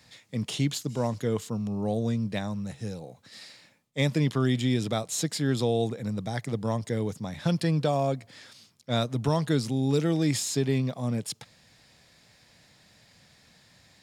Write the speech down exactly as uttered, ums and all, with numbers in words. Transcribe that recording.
and keeps the Bronco from rolling down the hill. Anthony Parigi is about six years old and in the back of the Bronco with my hunting dog. Uh, the Bronco's literally sitting on its